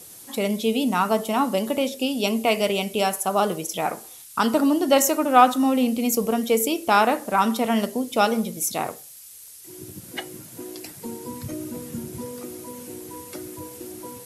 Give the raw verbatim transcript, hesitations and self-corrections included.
Chiranjeevi, Nagarjuna, వెంకటేష్కి young tiger NTR సవాలు విసిరారు. అంతకుముందు దర్శకుడు రాజమౌళి ఇంటిని శుభ్రం చేసి తారక్, రామ్ చరణ్లకు ఛాలెంజ్ విసిరారు.